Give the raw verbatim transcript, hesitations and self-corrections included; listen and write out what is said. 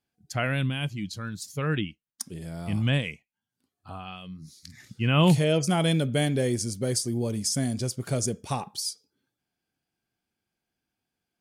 Tyrann Mathieu turns thirty yeah. in May. Um, you know, Kev's not into Band-Aids is basically what he's saying, just because it pops.